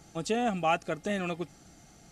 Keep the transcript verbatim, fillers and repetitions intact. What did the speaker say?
पहुँचे, हम बात करते हैं। इन्होंने कुछ